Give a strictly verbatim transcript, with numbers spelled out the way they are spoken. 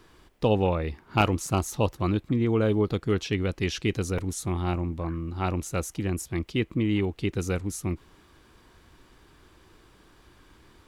Tavaly háromszázhatvanöt millió lej volt a költségvetés, kétezer-huszonháromban háromszázkilencvenkét millió, kétezer-húsz